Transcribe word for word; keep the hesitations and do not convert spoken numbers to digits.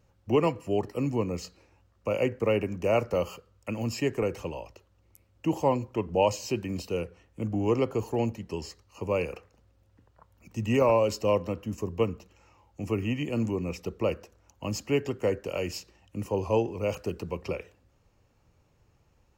Boonop word inwoners by uitbreiding dertig in onsekerheid gelaat. Toegang tot basiese dienste en behoorlike grondtitels geweier. Die D A is daarnaartoe verbind om vir hierdie inwoners te pleit, aanspreeklikheid te eis en volhul regte te beklei.